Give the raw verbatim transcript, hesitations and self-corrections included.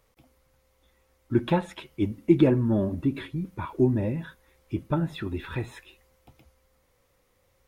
Le casque est également décrit par Homère et peint sur des fresques.